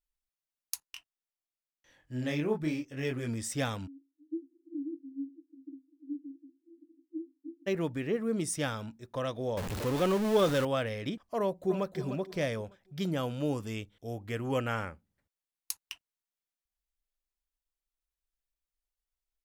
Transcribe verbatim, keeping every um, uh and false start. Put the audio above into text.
Nairobi Railway Museum. Nairobi Railway Museum ikoragwo rũrũgano ruothe rwa reri oro kuma kĩhumo kĩayo nginya ũmũthĩ ũngĩruona.